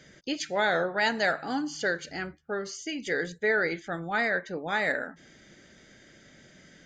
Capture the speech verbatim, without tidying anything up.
Each wire ran their own search and procedures varied from wire to wire.